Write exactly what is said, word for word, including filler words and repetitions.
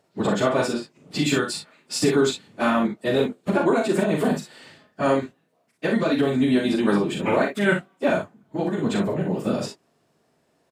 We're talking shot glasses, T-shirts, stickers, um, and then put that word out to your family and friends. Um, everybody during the new year needs a new resolution, all right? Yeah. Yeah. Well, we're going to go jump on everyone with us.